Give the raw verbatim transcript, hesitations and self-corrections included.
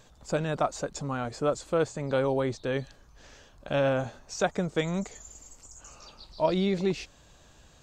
So now that's set to my eye. So that's the first thing I always do. Uh, second thing, I usually sh